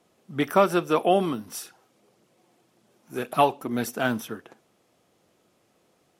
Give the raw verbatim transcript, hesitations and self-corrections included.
Because of the omens, the alchemist answered.